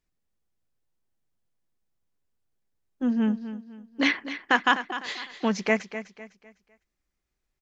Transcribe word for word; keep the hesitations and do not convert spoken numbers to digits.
Ujú. Música.